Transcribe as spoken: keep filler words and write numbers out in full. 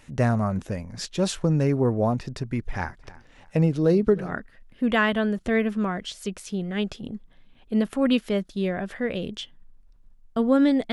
down on things just when they were wanted to be packed, and he labored. York, who died on the third of March, sixteen nineteen, in the forty-fifth year of her age. A woman